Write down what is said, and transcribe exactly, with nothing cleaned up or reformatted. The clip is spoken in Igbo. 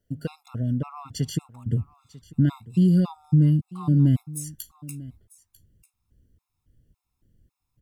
nke ndọrọ ndọrọ ọchịchị obodo na ihe omume gọọmenti.